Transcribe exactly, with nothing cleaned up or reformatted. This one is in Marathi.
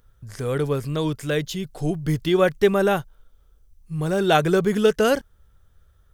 जड वजनं उचलायची खूप भीती वाटते मला. मला लागलं बिगलं तर?